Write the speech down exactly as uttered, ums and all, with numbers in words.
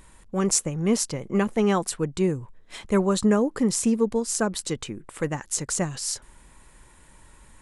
Once they missed it, nothing else would do. There was no conceivable substitute for that success.